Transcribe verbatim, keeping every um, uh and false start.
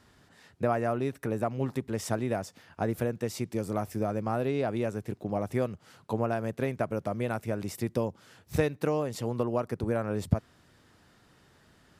de Valladolid, que les da múltiples salidas a diferentes sitios de la ciudad de Madrid, a vías de circunvalación como la eme treinta, pero también hacia el distrito centro. En segundo lugar, que tuvieran el espacio